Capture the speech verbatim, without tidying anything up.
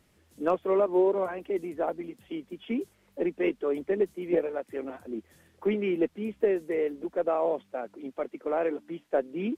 Il nostro lavoro è anche disabili psichici, ripeto, intellettivi e relazionali. Quindi le piste del Duca d'Aosta, in particolare la pista D,